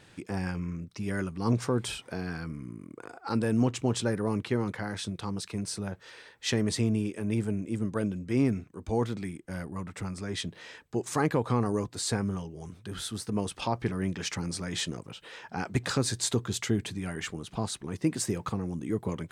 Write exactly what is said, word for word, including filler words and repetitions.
um, the Earl of Longford, um, and then much, much later on, Kieran Carson, Thomas Kinsella, Seamus Heaney, and even even Brendan Behan reportedly uh, wrote a translation. But Frank O'Connor wrote the seminal one. This was the most popular English translation of it uh, because it stuck as true to the Irish one as possible. And I think it's the O'Connor one that you're quoting.